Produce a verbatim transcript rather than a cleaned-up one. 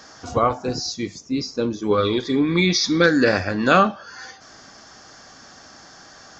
Tufa tasfift-is tamezwarut iwmi i isemma Lehna.